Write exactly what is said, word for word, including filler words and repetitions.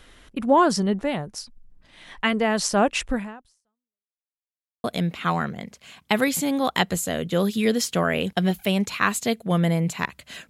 It was an advance. And as such, perhaps... Empowerment. Every single episode, you'll hear the story of a fantastic woman in tech,